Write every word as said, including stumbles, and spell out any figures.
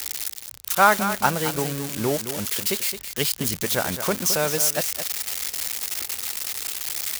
Fragen, Anregungen, Lob und Kritik richten Sie bitte an kundenservice at